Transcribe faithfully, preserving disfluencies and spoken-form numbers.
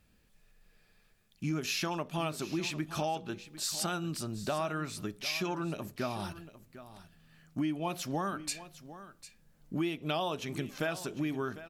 You have shown upon us that we should be called the sons and daughters, the children of God. We once weren't. We acknowledge and confess that we were